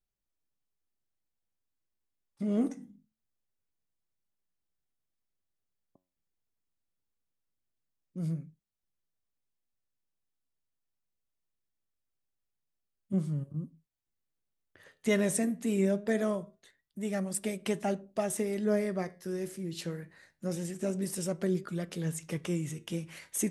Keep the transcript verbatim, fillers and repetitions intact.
Mm, ujú, ujú. Tiene sentido, pero digamos que qué tal pase lo de Back to the Future. No sé si te has visto esa película clásica que dice que si